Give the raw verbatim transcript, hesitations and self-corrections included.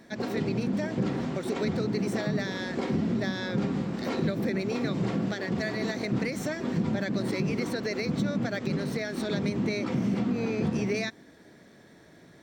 Acto feminista, por supuesto utilizar la, la, lo femenino para entrar en las empresas, para conseguir esos derechos, para que no sean solamente mm, ideas.